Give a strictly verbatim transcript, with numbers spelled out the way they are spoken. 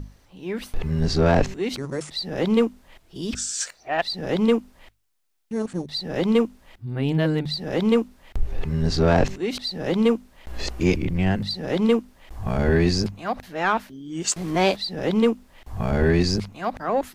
Here's so I wish you were so new. He's so new. You're so new. Mina lim so new. So I wish so new. Indian so new. Or is it your valve? Is the net so new? Or is it your roof?